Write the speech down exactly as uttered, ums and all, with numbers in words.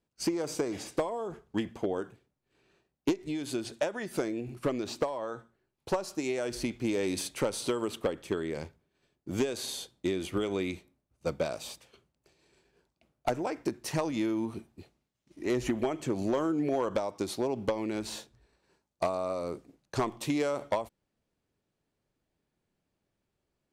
C S A star report, it uses everything from the star plus the A I C P A's trust service criteria. This is really the best. I'd like to tell you, if you want to learn more about this little bonus, uh, CompTIA offers